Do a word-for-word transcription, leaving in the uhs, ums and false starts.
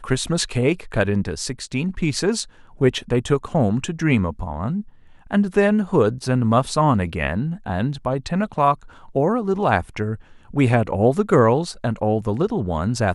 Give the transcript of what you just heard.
Christmas cake cut into sixteen pieces, which they took home to dream upon, and then hoods and muffs on again, and by ten o'clock, or a little after, we had all the girls and all the little ones at